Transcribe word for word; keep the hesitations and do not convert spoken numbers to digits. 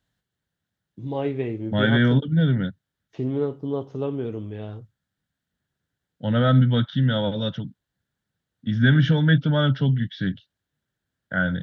My Way mi? Bir My Way hatır olabilir mi? filmin adını hatırlamıyorum ya. Ona ben bir bakayım ya. Vallahi çok izlemiş olma ihtimalim çok yüksek. Yani